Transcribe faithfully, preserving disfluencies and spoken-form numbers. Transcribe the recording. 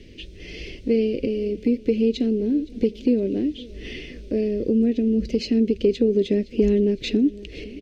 Ve e, büyük bir heyecanla bekliyorlar. E, umarım muhteşem bir gece olacak yarın akşam.